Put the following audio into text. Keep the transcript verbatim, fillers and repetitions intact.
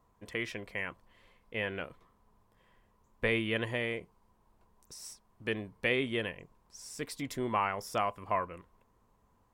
concentration camp in Baiyinhe, been Baiyinhe, sixty-two miles south of Harbin.